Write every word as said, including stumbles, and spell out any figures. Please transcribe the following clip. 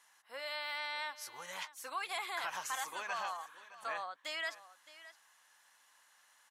へえ、すごいねすごいねカラスすごいなそうっていうらしい